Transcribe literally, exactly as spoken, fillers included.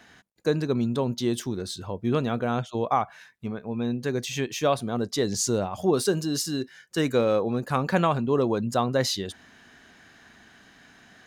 跟这个民众接触的时候，比如说你要跟他说啊，你们我们这个需需要什么样的建设啊，或者甚至是这个我们常常看到很多的文章在写